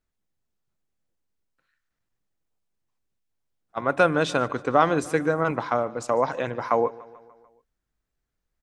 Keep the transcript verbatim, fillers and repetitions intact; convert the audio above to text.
عامة ماشي، انا كنت بعمل ستيك دايما بح... بسوح يعني بحو...